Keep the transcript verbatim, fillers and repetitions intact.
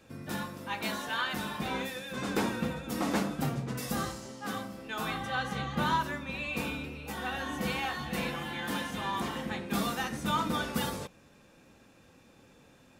I guess I'm you. No, it doesn't bother me, cause if they don't hear my song, I know that someone will.